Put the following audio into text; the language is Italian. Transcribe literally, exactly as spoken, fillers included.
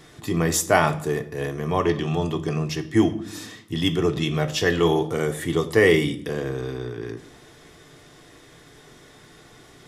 L'ultima estate, eh, Memorie di un mondo che non c'è più, il libro di Marcello eh, Filotei, eh,